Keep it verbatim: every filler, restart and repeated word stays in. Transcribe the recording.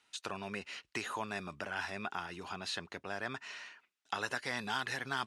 astronomy Tychonem Brahem a Johannesem Keplerem, ale také nádherná